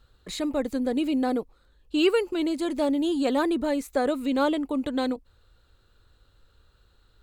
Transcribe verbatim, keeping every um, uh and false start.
వర్షం పడుతుందని విన్నాను, ఈవెంట్ మేనేజర్ దానిని ఎలా నిభాయిస్తారో వినాలనుకుంటున్నాను.